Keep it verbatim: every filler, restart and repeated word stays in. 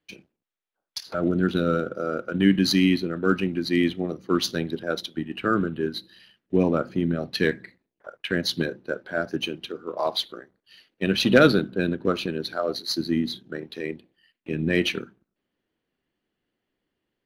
Uh, when there's a, a, a new disease, an emerging disease, one of the first things that has to be determined is, will that female tick uh, transmit that pathogen to her offspring? And if she doesn't, then the question is, how is this disease maintained in nature?